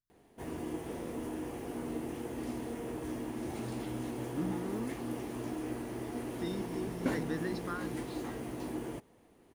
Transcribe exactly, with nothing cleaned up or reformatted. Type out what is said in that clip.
Uhum. Sim, sim, sim. Às vezes eles pagam.